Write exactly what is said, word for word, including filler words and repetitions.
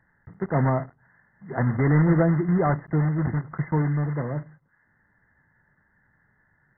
ama yani geleneği bence iyi açtığımız bir kış oyunları da var.